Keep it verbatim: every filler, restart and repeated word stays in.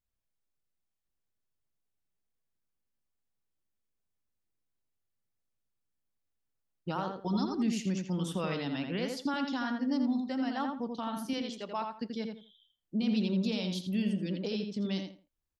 Ya ona mı düşmüş bunu söylemek? Resmen kendine muhtemelen potansiyel işte baktı ki ne bileyim genç, düzgün, eğitimi